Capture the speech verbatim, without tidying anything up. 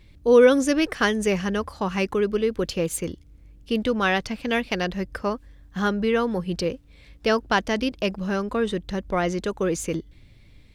ঔৰংজেবে খান জেহানক সহায় কৰিবলৈ পঠিয়াইছিল, কিন্তু মাৰাঠা সেনাৰ সেনাধ্যক্ষ হাম্বিৰাও মোহিতে তেওঁক পাটাদিত এক ভয়ংকৰ যুদ্ধত পৰাজিত কৰিছিল।